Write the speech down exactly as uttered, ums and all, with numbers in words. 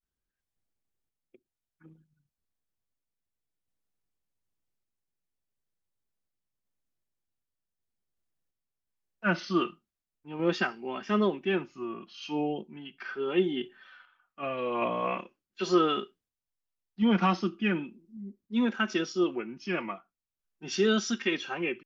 但是你有没有想过，像这种电子书，你可以，呃，就是因为它是电，因为它其实是文件嘛，你其实是可以传给别